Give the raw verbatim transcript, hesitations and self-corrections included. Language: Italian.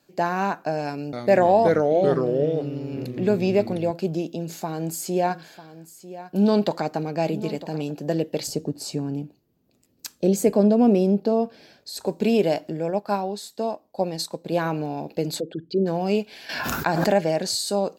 Da, um, um, però, però, però mh, lo vive con gli occhi di infanzia, infanzia non toccata magari non direttamente toccata. dalle persecuzioni. E il secondo momento, scoprire l'Olocausto, come scopriamo, penso tutti noi, attraverso